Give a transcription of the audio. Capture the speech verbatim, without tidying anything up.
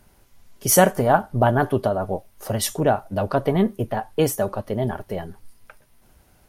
Gizartea banatuta dago, freskura daukatenen eta ez daukatenen artean.